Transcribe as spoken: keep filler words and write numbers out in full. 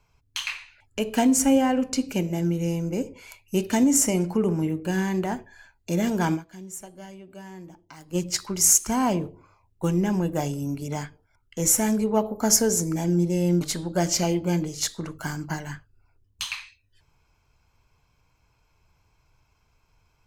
Ekkanisa ya Lutikko Namirembe y'ekkanisa enkulu mu Uganda era ng'amakanisa ga Uganda ag'Ekikristaayo gonna mwe gayingira. Esangibwa ku kasozi Namirembe mu kibuga kya Uganda ekikulu Kampala.